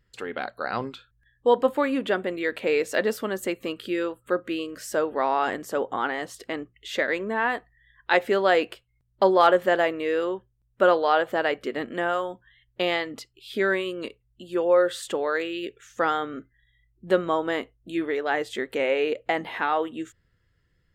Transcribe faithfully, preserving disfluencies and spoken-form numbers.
history background. Well, before you jump into your case, I just want to say thank you for being so raw and so honest and sharing that. I feel like a lot of that I knew, but a lot of that I didn't know. And hearing your story from the moment you realized you're gay and how you've